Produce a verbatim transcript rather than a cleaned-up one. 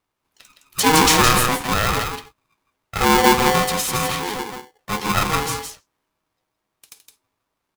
to the truth of matter, and will be able to see you and others.